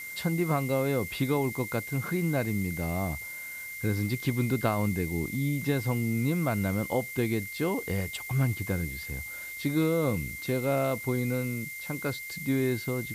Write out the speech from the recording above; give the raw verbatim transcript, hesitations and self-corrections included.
천디 반가워요. 비가 올 것 같은 흐린 날입니다. 그래서 이제 기분도 다운되고 이재성님 만나면 업 되겠죠? 예, 조금만 기다려주세요. 지금 제가 보이는 창가 스튜디오에서